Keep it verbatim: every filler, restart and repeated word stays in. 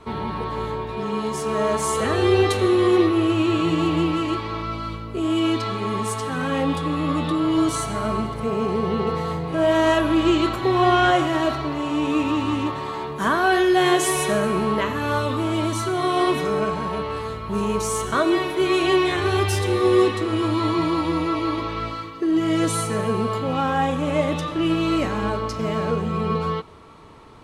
Listen to me, it is time to do something very quietly. Our lesson now is over, we've something else to do. Listen quietly, I'll tell you.